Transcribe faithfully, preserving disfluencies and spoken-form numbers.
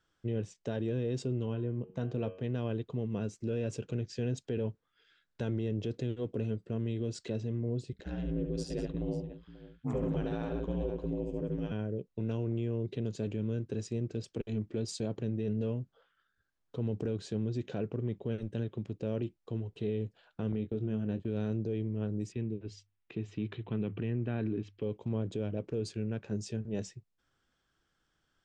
universitario de esos no vale mo- tanto la pena, vale como más lo de hacer conexiones, pero también yo tengo, por ejemplo, amigos que hacen música y me gustaría como formar algo, como formar una unión que nos ayudemos entre sí. Entonces, por ejemplo, estoy aprendiendo como producción musical por mi cuenta en el computador y como que amigos me van ayudando y me van diciendo es que sí, que cuando aprenda les puedo como ayudar a producir una canción y así.